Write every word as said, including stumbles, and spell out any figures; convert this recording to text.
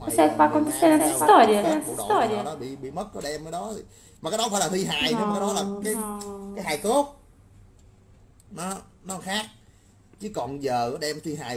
Sẽ vai acontecer nessa história, nessa história. Nó bị bị mất cái đem cái đó, mà cái đó phải là thi hài, nhưng mà cái đó là cái cái hài cốt, nó nó khác, chứ còn giờ đem thi hài